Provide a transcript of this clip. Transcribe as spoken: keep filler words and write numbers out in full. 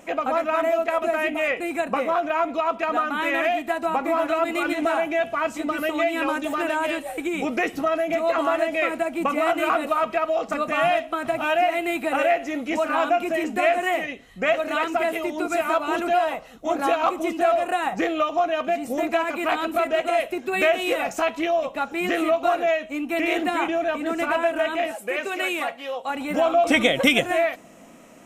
भगवान राम को क्या बताएंगे? भगवान राम को आप क्या मानते हैं? भगवान राम को मानेंगे, पारसी मानेंगे, बुद्धिस्ट मानेंगे, क्या मानेंगे? भगवान राम को आप क्या बोल सकते हैं? अरे अरे जिनकी शहादत से देश देश उनसे आप पूछते हो, उनसे आप पूछते हो जिन लोगों ने अपने खून का कतरा कतरा देके देश की रक्षा की हो, जिन लोगों ने इनके नेता इन्होंने कहा राम का अस्तित्व नहीं है, और ये ठीक है ठीक है।